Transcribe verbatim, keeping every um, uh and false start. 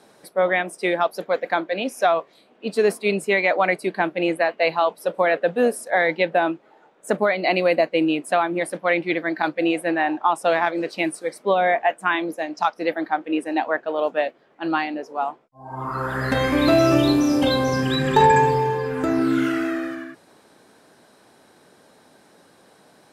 programs to help support the company. So each of the students here get one or two companies that they help support at the booths or give them support in any way that they need. So I'm here supporting two different companies and then also having the chance to explore at times and talk to different companies and network a little bit on my end as well.